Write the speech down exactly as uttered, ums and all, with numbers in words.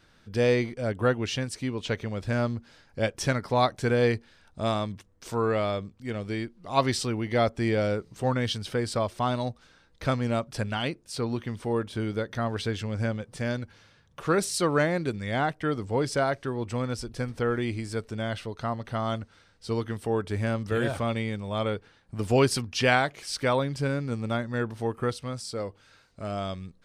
Day, uh, Greg Wyshynski, we'll check in with him at ten o'clock today. Um, for, uh, you know, the obviously we got the uh, Four Nations Face-Off final coming up tonight, so looking forward to that conversation with him at ten. Chris Sarandon, the actor, the voice actor, will join us at ten thirty. He's at the Nashville Comic-Con, so looking forward to him. Very yeah. funny, and a lot of the voice of Jack Skellington in The Nightmare Before Christmas. So, um,